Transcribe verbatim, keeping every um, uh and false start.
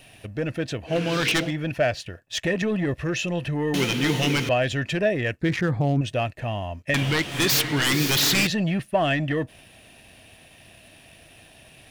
the benefits of homeownership even faster. Schedule your personal tour with a new home advisor today at Fisher Homes dot com and make this spring the season you find your